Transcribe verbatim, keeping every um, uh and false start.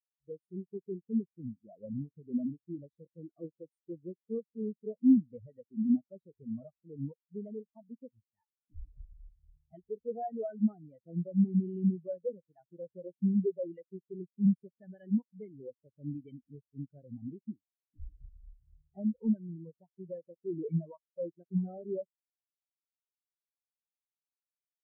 تستنطق الفلسطينية والناخب الأمريكي لا شك أوصف ستيف ويتكوف في إسرائيل بهدف مناقشة المراحل المقبلة للحرب في غزة. البرتغال وألمانيا تنضمان لمبادرة الاعتراف الرسمي بدولة فلسطين سبتمبر المقبل وفق تمديد واستنكار أمريكي. الأمم المتحدة تقول إن وقف إطلاق النار